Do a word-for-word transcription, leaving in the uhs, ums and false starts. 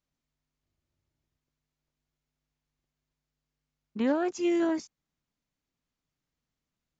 猟銃を